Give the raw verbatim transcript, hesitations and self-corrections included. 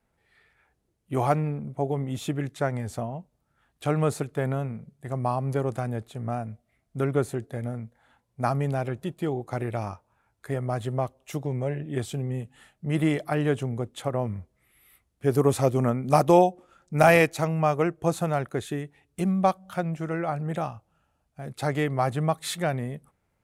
요한복음 이십일 장에서 젊었을 때는 내가 마음대로 다녔지만 늙었을 때는 남이 나를 띠띠우고 가리라, 그의 마지막 죽음을 예수님이 미리 알려준 것처럼 베드로 사도는 나도 나의 장막을 벗어날 것이 임박한 줄을 알미라. 자기의 마지막 시간이